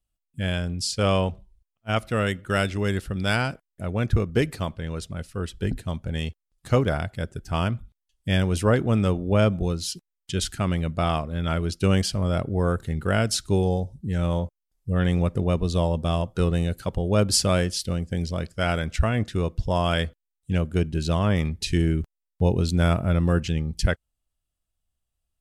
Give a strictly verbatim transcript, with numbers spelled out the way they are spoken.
And so after I graduated from that, I went to a big company. It was my first big company, Kodak at the time. And it was right when the web was just coming about. And I was doing some of that work in grad school, you know, learning what the web was all about, building a couple websites, doing things like that, and trying to apply, you know, good design to what was now an emerging tech.